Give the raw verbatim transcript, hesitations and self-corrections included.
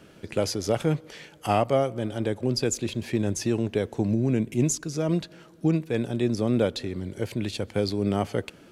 Eine klasse Sache, aber wenn an der grundsätzlichen Finanzierung der Kommunen insgesamt und wenn an den Sonderthemen öffentlicher Personennahverkehr